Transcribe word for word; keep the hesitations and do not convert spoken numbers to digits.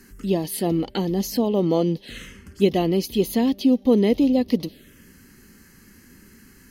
Ja sam Ana Solomon. jedanaest je sati u ponedjeljak